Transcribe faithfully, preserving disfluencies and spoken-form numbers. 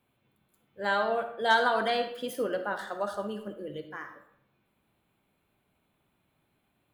แล้วแล้วเราได้พิสูจน์หรือเปล่าคะว่าเขามีคนอื่นหรือเปล่า